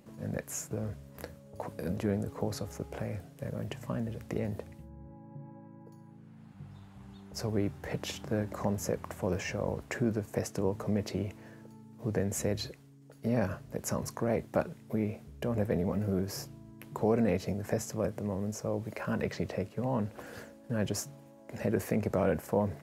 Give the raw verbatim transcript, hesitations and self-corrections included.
and that's the, during the course of the play, they're going to find it at the end. So we pitched the concept for the show to the festival committee, who then said, yeah, that sounds great, but we don't have anyone who's coordinating the festival at the moment, so we can't actually take you on. And I just had to think about it for